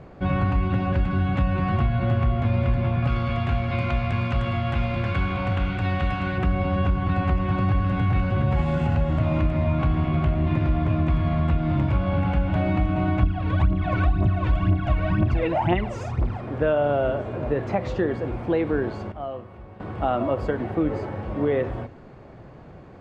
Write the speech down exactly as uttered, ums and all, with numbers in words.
Enhance the the textures and flavors of um, of certain foods with